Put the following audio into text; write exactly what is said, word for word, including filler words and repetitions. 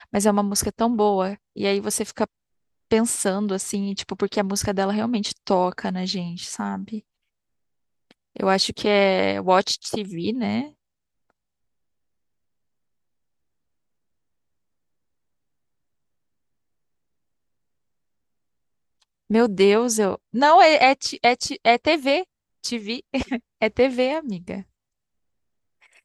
Mas é uma música tão boa. E aí você fica pensando assim, tipo, porque a música dela realmente toca na gente, sabe? Eu acho que é Watch T V, né? Meu Deus, eu. Não, é, é, ti- é, ti- é T V. T V. É T V, amiga.